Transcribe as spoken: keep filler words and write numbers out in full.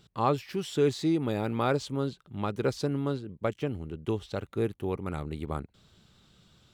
آز چھُ سٲرِسٕے میانمارس منٛز مدرسن منٛز بچن ہُنٛد دۄہ سرکٲرِ طور مناونہٕ یِوان۔